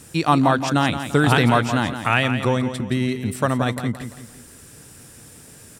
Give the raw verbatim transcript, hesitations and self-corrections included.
On March ninth, Thursday, March ninth. I am going to be in front of my computer.